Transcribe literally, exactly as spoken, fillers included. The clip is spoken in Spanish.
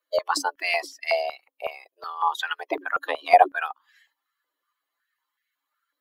hay bastantes, eh, eh, no solamente perros callejeros, pero